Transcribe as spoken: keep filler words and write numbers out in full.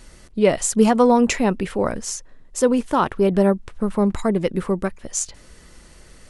Yes, we have a long tramp before us, so we thought we had better perform part of it before breakfast.